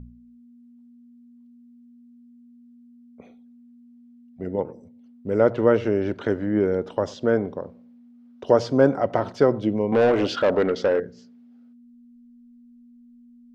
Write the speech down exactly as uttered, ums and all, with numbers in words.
Mais bon. Mais là, tu vois, je- j'ai prévu euh, trois semaines, quoi. Trois semaines à partir du moment où je serai à Buenos Aires.